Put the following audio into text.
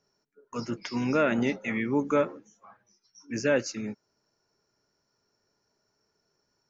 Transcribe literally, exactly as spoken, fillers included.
ngo dutunganye ibibuga bizakinirwaho